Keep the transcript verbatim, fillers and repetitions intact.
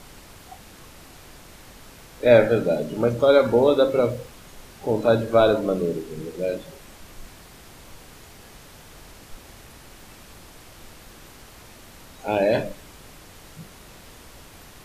É verdade. Uma história boa dá pra contar de várias maneiras, na verdade. Ah, é?